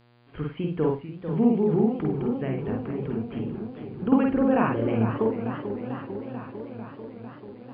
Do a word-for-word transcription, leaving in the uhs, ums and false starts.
sul sito w w w punto z punto i t, dove troverà l'elenco